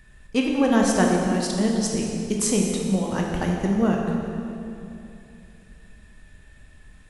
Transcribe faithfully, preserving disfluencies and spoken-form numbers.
Even when I studied most earnestly, it seemed more like play than work.